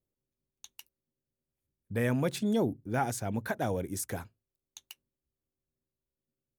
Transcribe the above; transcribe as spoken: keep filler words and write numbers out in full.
Da yammacin yau za a samu kaɗawar iska.